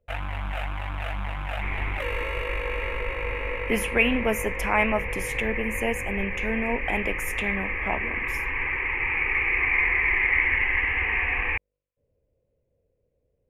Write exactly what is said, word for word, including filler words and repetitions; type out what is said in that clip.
This reign was a time of disturbances and internal and external problems.